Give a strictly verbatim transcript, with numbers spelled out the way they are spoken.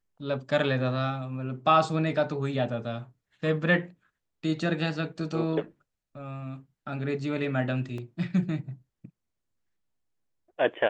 मतलब कर लेता था, मतलब पास होने का तो हो ही जाता था। फेवरेट टीचर कह सकते तो ओके। अ, अंग्रेजी वाली मैडम थी। अच्छा।